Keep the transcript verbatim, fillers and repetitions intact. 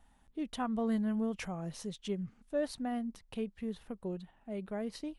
You tumble in and we'll try, says Jim. First man to keep you for good, eh, Gracie?